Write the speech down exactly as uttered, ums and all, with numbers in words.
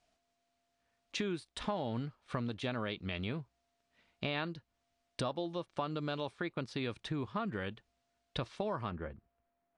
Choose Tone from the Generate menu, and double the fundamental frequency of two hundred to four hundred.